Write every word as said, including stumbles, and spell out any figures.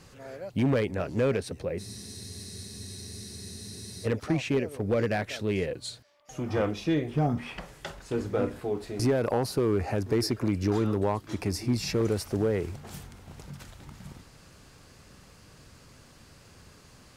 You might not notice a place and appreciate it for what it actually is. Jamshi says about fourteen. Ziad also has basically joined the walk because he's showed us the way.